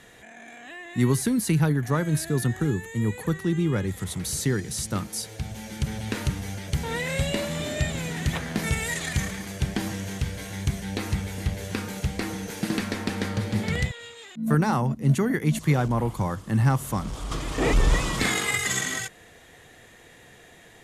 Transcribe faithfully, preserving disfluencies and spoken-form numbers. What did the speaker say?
You will soon see how your driving skills improve, and you'll quickly be ready for some serious stunts. For now, enjoy your H P I model car and have fun.